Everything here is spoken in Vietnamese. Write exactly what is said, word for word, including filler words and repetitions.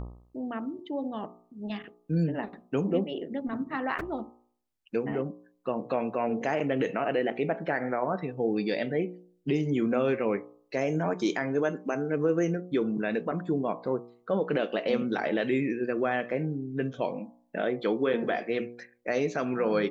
mắm chua ngọt nhạt, ừ, tức là đúng cái đúng vị nước mắm pha loãng rồi. đúng Đấy. đúng còn còn còn cái em đang định nói ở đây là cái bánh căn đó thì hồi giờ em thấy đi nhiều nơi rồi, cái nó chỉ ăn cái bánh bánh với với nước dùng là nước mắm chua ngọt thôi. Có một cái đợt là em lại là đi ra qua cái Ninh Thuận, ở chỗ quê của bạn em, cái xong rồi